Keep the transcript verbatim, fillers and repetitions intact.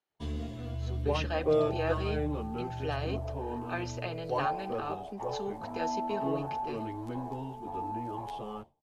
So beschreibt Perry in Flight als einen langen Atemzug, der sie beruhigte.